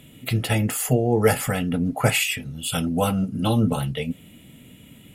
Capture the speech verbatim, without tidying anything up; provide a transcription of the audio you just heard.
It contained four referendum questions and one non-binding.